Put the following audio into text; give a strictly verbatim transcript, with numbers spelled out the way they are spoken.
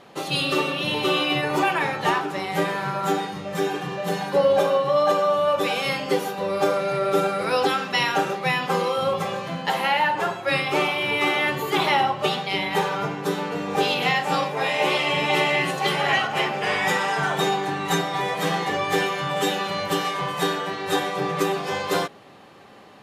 She run her laughing, for in this world I'm bound to ramble. I have no friends to help me now. He has no friends to help him now.